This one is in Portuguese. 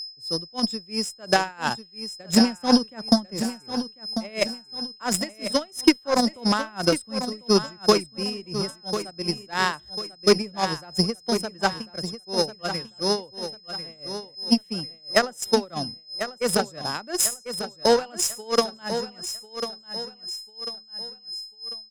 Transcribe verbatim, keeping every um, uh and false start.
Sou do ponto de vista da, da dimensão do que aconteceu. É, as decisões que foram tomadas com o intuito de coibir e responsabilizar, coibir novos atos e responsabilizar quem praticou, planejou, planejou, enfim, elas foram exageradas ou elas foram na linha, foram na linha, foram na linha.